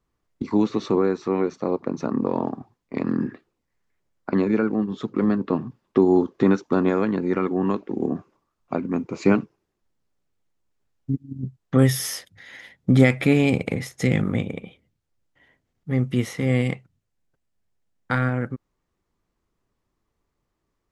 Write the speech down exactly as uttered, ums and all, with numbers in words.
Y justo sobre eso he estado pensando en añadir algún suplemento. ¿Tú tienes planeado añadir alguno a tu alimentación? Pues ya que este me, me empiece a